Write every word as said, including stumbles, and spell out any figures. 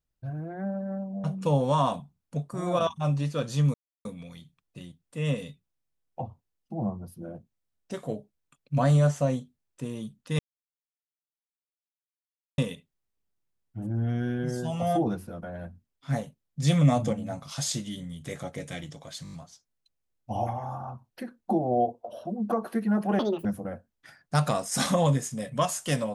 へあえ。とは、僕ははい。実はジムも行っていて、あ、そうなんですね。結構毎朝行っていて、へえ。あ、その、そうですよね。はい、ジムの後になんうん。か走りに出かけたりとかします。ああ、結構本格的なトレーニングね、それ。なんかそうですね、バスケの